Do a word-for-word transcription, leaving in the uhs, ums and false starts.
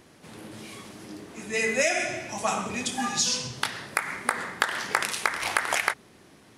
It's the rape of our political history.